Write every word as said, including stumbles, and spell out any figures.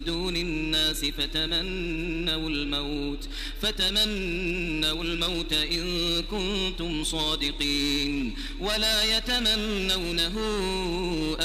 دون الناس فتمنوا الموت فتمنوا الموت إن كنتم صادقين ولا يتمنونه